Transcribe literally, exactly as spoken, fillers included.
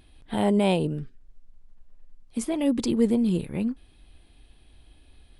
Her name. Is there nobody within hearing?